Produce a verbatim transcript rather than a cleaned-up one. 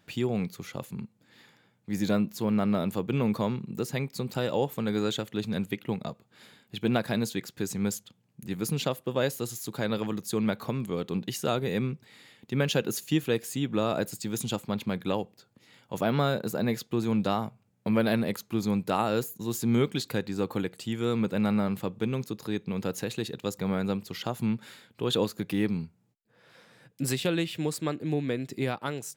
Gruppierungen zu schaffen. Wie sie dann zueinander in Verbindung kommen, das hängt zum Teil auch von der gesellschaftlichen Entwicklung ab. Ich bin da keineswegs Pessimist. Die Wissenschaft beweist, dass es zu keiner Revolution mehr kommen wird. Und ich sage eben, die Menschheit ist viel flexibler, als es die Wissenschaft manchmal glaubt. Auf einmal ist eine Explosion da. Und wenn eine Explosion da ist, so ist die Möglichkeit dieser Kollektive, miteinander in Verbindung zu treten und tatsächlich etwas gemeinsam zu schaffen, durchaus gegeben. Sicherlich muss man im Moment eher Angst